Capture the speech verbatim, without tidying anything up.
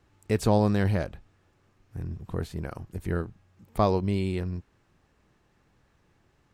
It's all in their head. And, of course, you know, if you follow me and